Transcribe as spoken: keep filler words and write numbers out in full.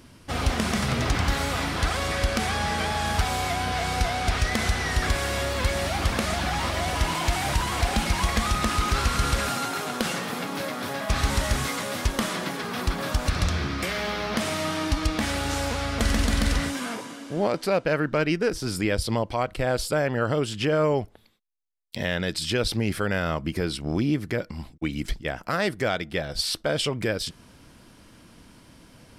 What's up, everybody? This is the S M L Podcast. I am your host, Joe, and it's just me for now because we've got, we've, yeah, I've got a guest, special guest,